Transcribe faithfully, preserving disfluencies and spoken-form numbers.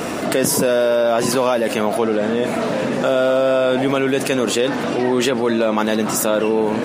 كاس عزيز وغالي كما نقولوا لهنا. اليوم الولاد كانوا رجال وجابوا معنا الانتصار.